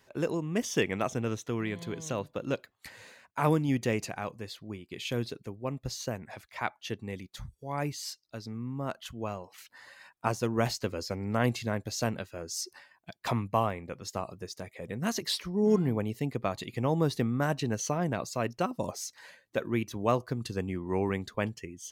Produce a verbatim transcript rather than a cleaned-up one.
a little missing, and that's another story unto mm. itself. But look, our new data out this week, it shows that the one percent have captured nearly twice as much wealth as the rest of us, and ninety-nine percent of us combined at the start of this decade. And that's extraordinary when you think about it. You can almost imagine a sign outside Davos that reads, "Welcome to the new Roaring Twenties."